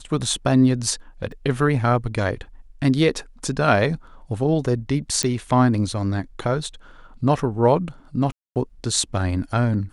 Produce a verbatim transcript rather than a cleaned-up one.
were the Spaniards at every harbour gate, and yet today, of all their deep-sea findings on that coast, not a rod, not a foot does Spain own.